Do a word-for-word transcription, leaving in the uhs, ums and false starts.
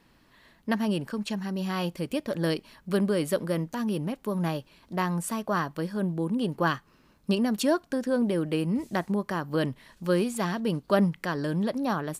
Năm hai nghìn không trăm hai mươi hai, thời tiết thuận lợi, vườn bưởi rộng gần ba nghìn mét vuông này đang sai quả với hơn bốn nghìn quả. Những năm trước, tư thương đều đến đặt mua cả vườn với giá bình quân cả lớn lẫn nhỏ là